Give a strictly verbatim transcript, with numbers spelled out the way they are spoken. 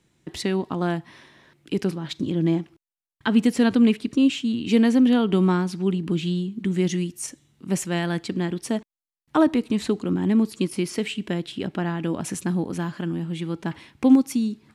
nepřeju, ale je to zvláštní ironie. A víte, co je na tom nejvtipnější? Že nezemřel doma z vůlí boží, důvěřujíc ve své léčebné ruce, ale pěkně v soukromé nemocnici se vší péčí a parádou a se snahou o záchranu jeho života pomocí